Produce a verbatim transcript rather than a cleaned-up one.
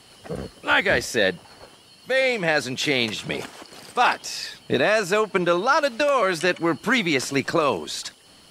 Like I said, fame hasn't changed me. But it has opened a lot of doors that were previously closed.